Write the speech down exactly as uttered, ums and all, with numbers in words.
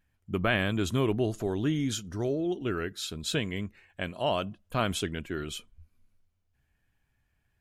The band is notable for Lee's droll lyrics and singing and odd time signatures.